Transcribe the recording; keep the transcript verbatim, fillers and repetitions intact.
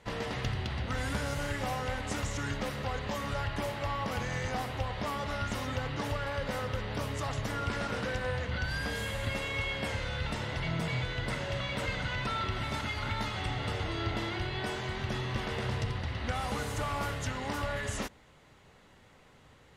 Reliving our ancestry, the fight for lack of harmony. Our forefathers who led the way, their victims are still here today. Now it's time to erase.